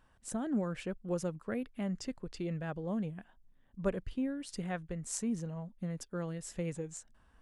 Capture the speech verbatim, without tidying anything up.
Sun worship was of great antiquity in Babylonia, but appears to have been seasonal in its earliest phases.